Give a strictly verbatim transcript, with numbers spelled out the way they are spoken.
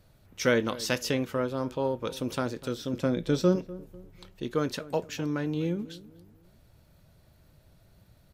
trade not setting, for example, but sometimes it does, sometimes it doesn't. If you go into option menus,